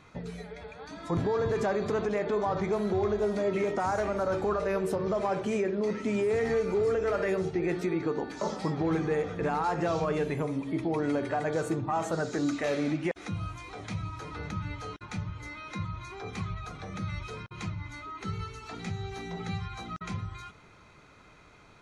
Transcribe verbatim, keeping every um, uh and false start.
ഫുട്ബോളിന്റെ ചരിത്രത്തിൽ ഏറ്റവും അധികം ഗോളുകൾ നേടിയ താരമെന്ന റെക്കോർഡ് അദ്ദേഹം സ്വന്തമാക്കി. എണ്ണൂറ്റിയേഴ് ഗോളുകൾ അദ്ദേഹം തികച്ചിരിക്കുന്നു. ഫുട്ബോളിന്റെ രാജാവായി അദ്ദേഹം ഇപ്പോൾ കനകസിംഹാസനത്തിൽ കയറിയിരിക്കുക.